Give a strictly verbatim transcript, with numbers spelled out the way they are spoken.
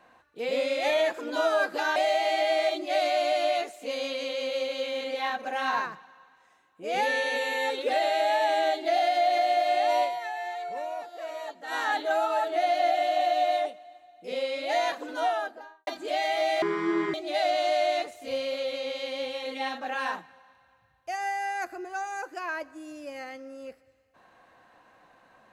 Эх, много денег, серебра, эй-ей-ей, ох, да люлей, эх, много денег, серебра, эх, много денег.